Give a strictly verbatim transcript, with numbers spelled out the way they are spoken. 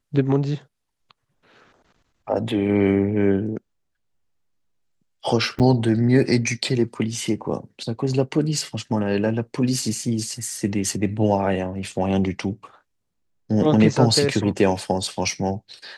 Des bandits. Ah, de... Franchement, de mieux éduquer les policiers, quoi. C'est à cause de la police, franchement. La, la, la police ici, c'est c'est des, c'est des bons à rien. Ils font rien du tout. On on Ok, n'est c'est pas en intéressant. sécurité en France, franchement.